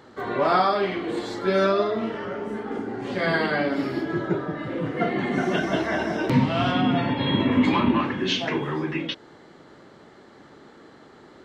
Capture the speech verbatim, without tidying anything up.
While you still can. uh, to unlock this door with the